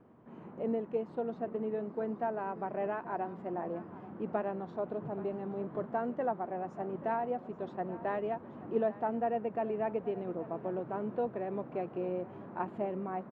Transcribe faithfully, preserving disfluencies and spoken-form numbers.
en el que solo se ha tenido en cuenta la barrera arancelaria. Y para nosotros también es muy importante las barreras sanitarias, fitosanitarias y los estándares de calidad que tiene Europa. Por lo tanto, creemos que hay que hacer más